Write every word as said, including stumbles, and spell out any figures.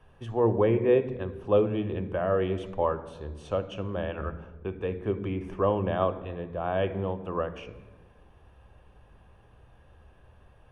These were weighted and floated in various parts in such a manner that they could be thrown out in a diagonal direction.